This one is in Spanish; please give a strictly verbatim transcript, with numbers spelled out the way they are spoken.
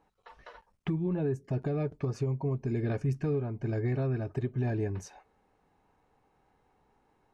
Tuvo una destacada actuación como telegrafista durante la Guerra de la Triple Alianza.